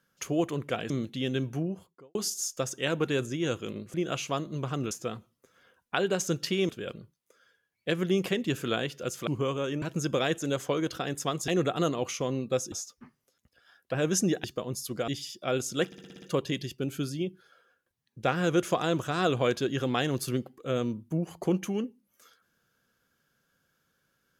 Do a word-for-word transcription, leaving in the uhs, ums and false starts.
Tod und Geist, die in dem Buch Ghosts, das Erbe der Seherin, Evelyn Aschwanden behandelt. All das sind Themen werden. Evelyn kennt ihr vielleicht als Zuhörerin, hatten sie bereits in der Folge dreiundzwanzig, ein oder anderen auch schon, das ist. Daher wissen die eigentlich bei uns sogar, ich als Lektor tätig bin für sie. Daher wird vor allem Rahel heute ihre Meinung zu dem ähm, Buch kundtun.